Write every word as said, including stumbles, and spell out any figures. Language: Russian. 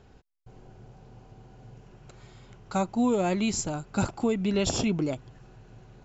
какую алиса какой беляши блядь